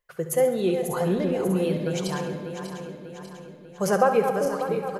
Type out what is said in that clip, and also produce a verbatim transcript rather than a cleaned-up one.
chwyceni jej kuchennymi umiejętnościami. Po zabawie w kuchni